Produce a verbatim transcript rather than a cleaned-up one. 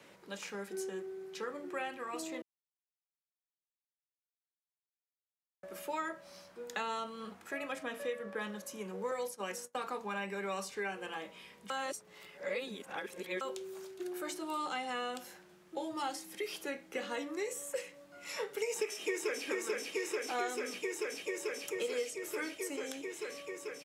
Not sure if it's a German brand or Austrian. Before, um, pretty much my favorite brand of tea in the world, so I stock up when I go to Austria, and then I just... So, first of all, I have Oma's Früchtegeheimnis. Please excuse me. Um, it is fruit tea